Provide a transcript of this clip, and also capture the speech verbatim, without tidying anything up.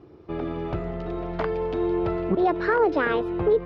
We apologize. We